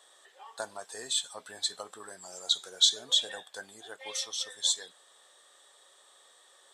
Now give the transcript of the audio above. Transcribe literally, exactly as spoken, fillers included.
Tanmateix, el principal problema de les operacions era obtenir recursos suficients.